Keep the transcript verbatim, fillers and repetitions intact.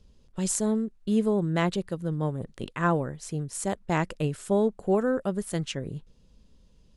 By some evil magic of the moment, the hour seemed set back a full quarter of a century.